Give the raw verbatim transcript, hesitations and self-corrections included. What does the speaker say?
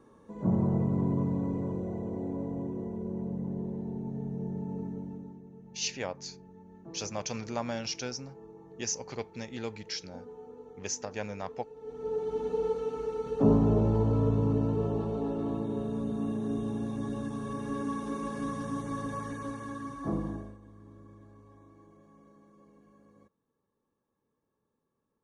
Świat, przeznaczony dla mężczyzn, jest okrutny i logiczny, wystawiany na pok...